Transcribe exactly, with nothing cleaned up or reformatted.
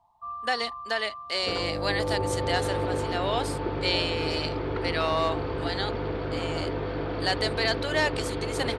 Dale, dale. Eh, bueno, esta que se te va a hacer fácil a vos, eh, pero bueno, eh, la temperatura que se utiliza en